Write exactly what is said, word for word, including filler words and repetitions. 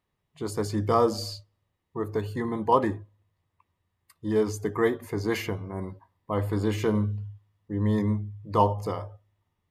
just as he does with the human body. He is the great physician, and by physician we mean doctor.